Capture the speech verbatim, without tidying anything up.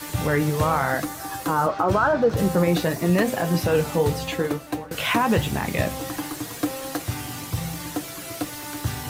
where you are. Uh, a lot of this information in this episode holds true for cabbage maggot.